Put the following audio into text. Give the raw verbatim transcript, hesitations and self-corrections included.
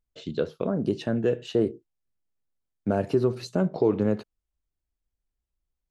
başlayacağız falan. Geçen de şey merkez ofisten koordinatör